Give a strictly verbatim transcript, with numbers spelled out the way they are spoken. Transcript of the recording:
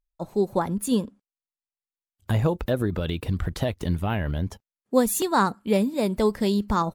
保护环境。I hope everybody can protect environment. 我希望人人都可以保